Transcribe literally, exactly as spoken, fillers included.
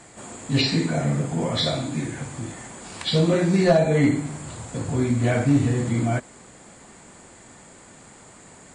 जिसके कारण को अशांति रहती है। समृद्धि आ गई तो कोई व्याधि है, बीमारी